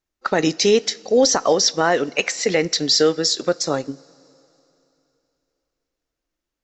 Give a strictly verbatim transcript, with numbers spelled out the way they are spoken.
Qualität, große Auswahl und exzellentem Service überzeugen.